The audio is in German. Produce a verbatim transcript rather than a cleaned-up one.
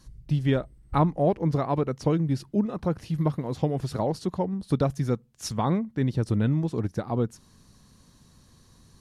die wir am Ort unserer Arbeit erzeugen, die es unattraktiv machen, aus Homeoffice rauszukommen, sodass dieser Zwang, den ich ja so nennen muss, oder dieser Arbeits